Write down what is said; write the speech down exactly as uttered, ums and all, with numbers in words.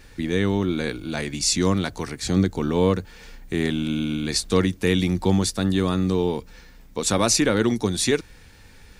video, la, la edición, la corrección de color, el storytelling, cómo están llevando... O sea, vas a ir a ver un concierto